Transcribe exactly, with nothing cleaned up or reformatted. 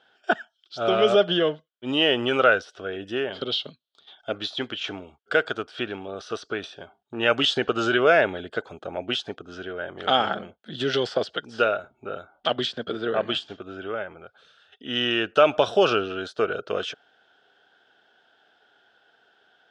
Что мы забьем. Мне не нравится твоя идея. Хорошо. Объясню почему. Как этот фильм со Спейси? Необычный подозреваемый или как он там? Обычный подозреваемый? А, Usual Suspects. Да, да. Обычный подозреваемый. Обычный подозреваемый, да. И там похожая же история, то, о чем